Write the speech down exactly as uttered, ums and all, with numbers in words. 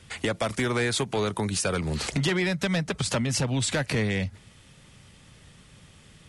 y a partir de eso poder conquistar el mundo. Y evidentemente pues también se busca que